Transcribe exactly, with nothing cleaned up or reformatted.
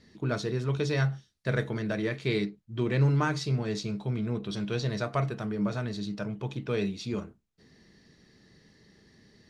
series, lo que sea, te recomendaría que duren un máximo de cinco minutos. Entonces en esa parte también vas a necesitar un poquito de edición.